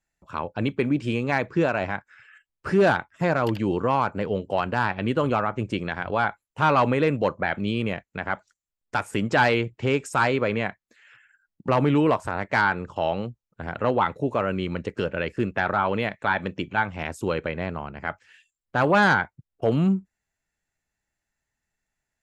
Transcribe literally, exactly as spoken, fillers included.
เขาอันนี้เป็นวิธีง่ายๆเพื่ออะไรฮะเพื่อให้เราอยู่รอดในองค์กรได้อันนี้ต้องยอมรับจริงๆนะฮะว่าถ้าเราไม่เล่นบทแบบนี้เนี่ยนะครับตัดสินใจเทคไซด์ไปเนี่ยเราไม่รู้หรอกสถานการณ์ของนะฮะระหว่างคู่กรณีมันจะเกิดอะไรขึ้นแต่เราเนี่ยกลายเป็นติดร่างแหซวยไปแน่นอนนะครับแต่ว่าผม